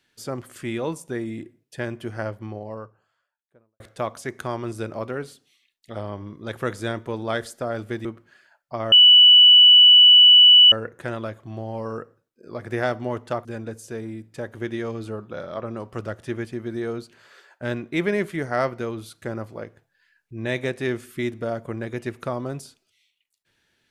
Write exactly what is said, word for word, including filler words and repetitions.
Some fields, they tend to have more kind of like toxic comments than others. Um, like for example, lifestyle video are, are kind of like more, like they have more talk than, let's say, tech videos or uh, I don't know, productivity videos. And even if you have those kind of like negative feedback or negative comments,